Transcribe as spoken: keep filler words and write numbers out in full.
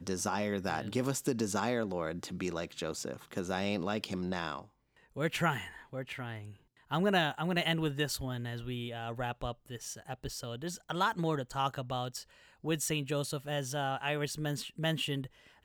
desire that. Yeah. Give us the desire, Lord, to be like Joseph, because I ain't like him now. We're trying. We're trying. I'm gonna I'm gonna end with this one as we uh, wrap up this episode. There's a lot more to talk about with Saint Joseph, as uh, Iris men- mentioned.